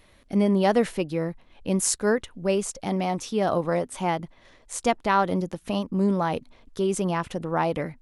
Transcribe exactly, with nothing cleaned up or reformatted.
And then the other figure, in skirt, waist, and mantilla over its head, stepped out into the faint moonlight, gazing after the rider.